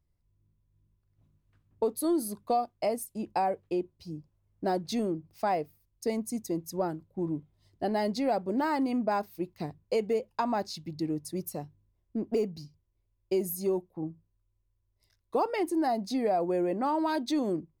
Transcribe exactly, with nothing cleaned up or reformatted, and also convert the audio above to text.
Òtù nzukọ SERAP na Juun fifth, twenty twenty-one kwuru na Naịjirịa bụ naanị mba Afrịka ebe a machibidoro Twitter. Mkpebi eziokwu? Gọọmenti Naịjirịa were n'ọnwa Juun